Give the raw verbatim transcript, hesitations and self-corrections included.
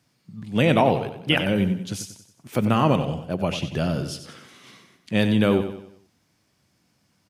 land all of it. Yeah. I mean, just phenomenal at what she does. And, you know,